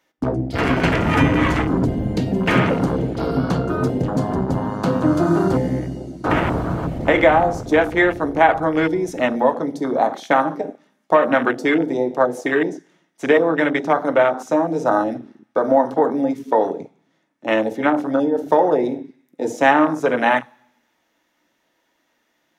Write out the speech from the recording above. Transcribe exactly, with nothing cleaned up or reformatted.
Hey guys, Jeff here from Pat Pro Movies, and welcome to Akshonaka, part number two of the eight-part series. Today we're going to be talking about sound design, but more importantly, Foley. And if you're not familiar, Foley is sounds that an actor